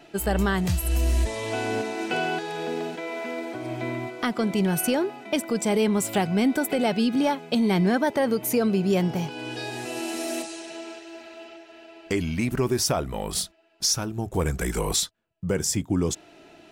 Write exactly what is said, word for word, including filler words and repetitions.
tus hermanos. A continuación, escucharemos fragmentos de la Biblia en la Nueva Traducción Viviente. El libro de Salmos, Salmo cuarenta y dos, versículos